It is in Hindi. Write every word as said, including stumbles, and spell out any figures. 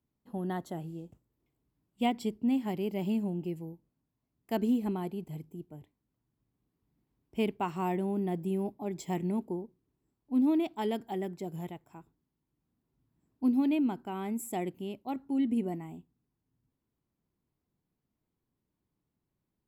होना चाहिए, या जितने हरे रहे होंगे वो कभी हमारी धरती पर। फिर पहाड़ों, नदियों और झरनों को उन्होंने अलग अलग जगह रखा। उन्होंने मकान, सड़कें और पुल भी बनाए।